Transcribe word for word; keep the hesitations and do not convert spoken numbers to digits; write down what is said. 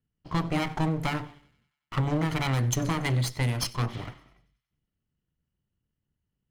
La còpia compta amb una gran ajuda de l'estereoscòpia.